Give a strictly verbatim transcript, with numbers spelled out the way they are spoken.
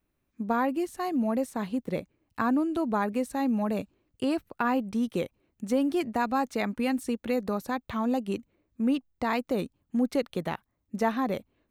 ᱵᱟᱨᱜᱮᱥᱟᱭ ᱢᱚᱲᱮ ᱥᱟᱹᱦᱤᱛ ᱨᱮ ᱟᱱᱚᱱᱫᱚ ᱵᱟᱨᱜᱮᱥᱟᱭ ᱢᱚᱲᱮ ᱮᱯᱷ ᱟᱭ ᱰᱤ ᱜᱮ ᱡᱮᱜᱮᱫ ᱫᱟᱵᱟ ᱪᱮᱢᱯᱤᱭᱚᱱᱥᱤᱯ ᱨᱮ ᱫᱚᱥᱟᱨ ᱴᱷᱟᱣ ᱞᱟᱹᱜᱤᱫ ᱢᱤᱫ ᱴᱟᱭ ᱛᱮᱭ ᱢᱩᱪᱟᱹᱫ ᱠᱮᱫᱟ, ᱡᱟᱦᱟᱸ ᱨᱮ